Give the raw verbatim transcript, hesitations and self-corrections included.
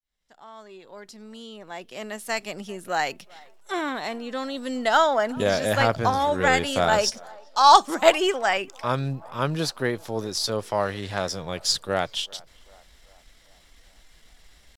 To Ollie or to me, like in a second, he's like, mm, and you don't even know, and he's yeah, just like already, really like already, like. I'm I'm just grateful that so far he hasn't like scratched